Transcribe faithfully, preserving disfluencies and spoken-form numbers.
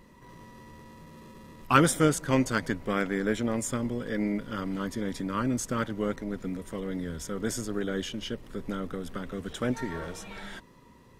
I was first contacted by the Elysian Ensemble in um, nineteen eighty-nine and started working with them the following year. So this is a relationship that now goes back over twenty years.